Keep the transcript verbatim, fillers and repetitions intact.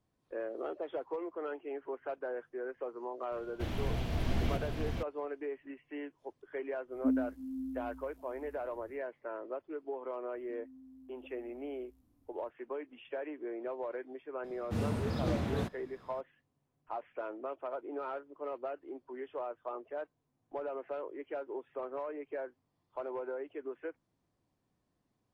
من تشکر میکنم که این فرصت در اختیار سازمان قرار داده شد. بعد از سازمان بهزیستی خب خیلی از اونها در دهک‌های پایین درآمدی هستن و توی بحران‌های این چنینی خب آسیب‌های بیشتری به اینا وارد میشه و نیازمند به توجه خیلی خاص هستن. من فقط اینو عرض میکنم بعد این پویش رو عرض خواهم کرد. ما در مثلا یکی از استان‌ها یکی از خانواده‌هایی که دو سه